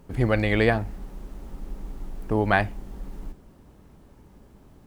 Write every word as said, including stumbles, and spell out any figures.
พิมพ์วันนี้หรือยังดูไหม